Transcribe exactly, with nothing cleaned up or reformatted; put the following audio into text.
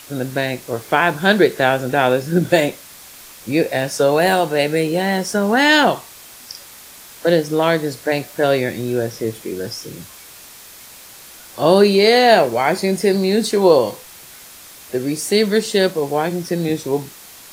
in the bank or five hundred thousand dollars in the bank, you S O L, baby. You S O L. What is largest bank failure in U S history? Let's see. Oh, yeah. Washington Mutual. The receivership of Washington Mutual